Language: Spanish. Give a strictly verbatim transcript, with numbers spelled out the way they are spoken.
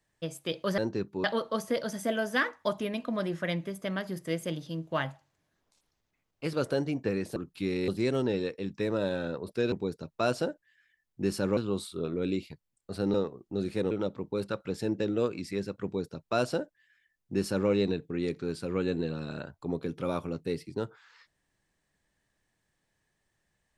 Este, o sea, Ante po- o, o se, o sea, ¿se los dan o tienen como diferentes temas y ustedes eligen cuál? Es bastante interesante porque nos dieron el, el tema, usted propuesta pasa, desarrollos los, lo eligen. O sea, no, nos dijeron una propuesta, preséntenlo y si esa propuesta pasa, desarrollen el proyecto, desarrollen la, como que el trabajo, la tesis, ¿no?